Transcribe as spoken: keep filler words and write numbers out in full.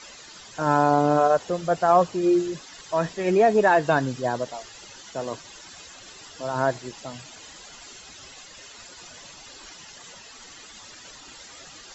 आ, तुम बताओ कि ऑस्ट्रेलिया की राजधानी क्या है, बताओ। चलो, थोड़ा हार जीतता हूँ।